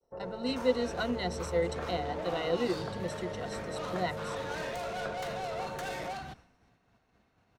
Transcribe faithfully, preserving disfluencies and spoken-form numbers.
I believe it is unnecessary to add that I allude to Mister Justice Blackstone.